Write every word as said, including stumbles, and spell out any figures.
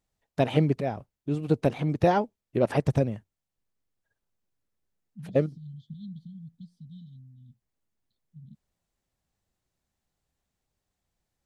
التلحيم بتاعه يظبط التلحيم بتاعه، يبقى في حتة تانية. فاهم.